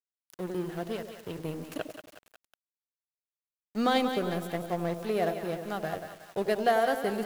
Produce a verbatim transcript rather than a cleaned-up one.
och lyhördhet till din kropp. Mindfulness kan komma i flera skepnader och att lära sig